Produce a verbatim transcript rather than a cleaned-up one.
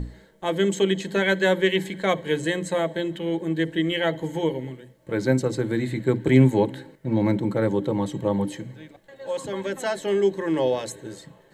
Avem solicitarea de a verifica prezența pentru îndeplinirea quorumului. Prezența se verifică prin vot în momentul în care votăm asupra moțiunii. O să învățați un lucru nou astăzi.